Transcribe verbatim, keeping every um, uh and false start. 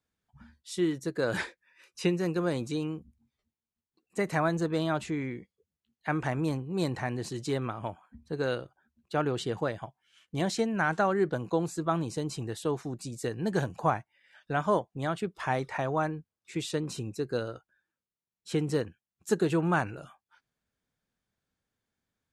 是这个签证根本已经在台湾这边要去安排面面谈的时间嘛，吼，这个交流协会吼，你要先拿到日本公司帮你申请的受付寄证，那个很快，然后你要去排台湾去申请这个签证，这个就慢了。